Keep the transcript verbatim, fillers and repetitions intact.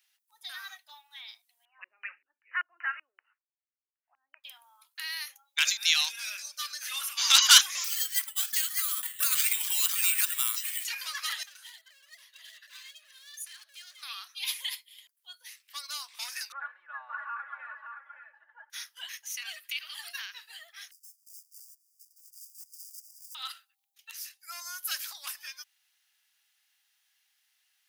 我捡到他的弓哎，怎么样？他弓哪里五？我拿去丢啊！拿去丢？丢到那个丢什么？丢什么？大火啊！你干嘛？就放到那个。谁要丢什么？放到保险柜里了。想丢哪？